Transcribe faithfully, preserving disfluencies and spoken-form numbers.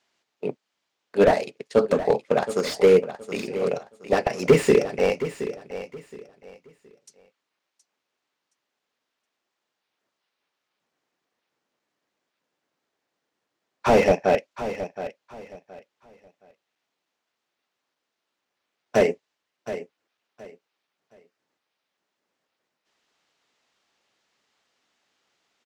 ぐらい、ちょっとこう、プラスしてっていうのが、なんかいいですよね。ですよね。ですよね。ですよね。はいはいはい。はいはいはい。はいはいはい。はいはいはい。はい。はい。はい。はい。